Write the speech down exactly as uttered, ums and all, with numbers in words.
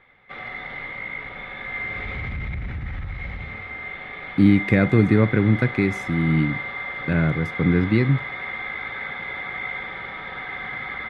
Y queda tu última pregunta que si la respondes bien,